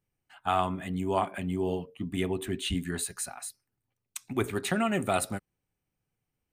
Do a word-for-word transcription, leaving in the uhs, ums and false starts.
um, and you are, and you will be able to achieve your success. With return on investment,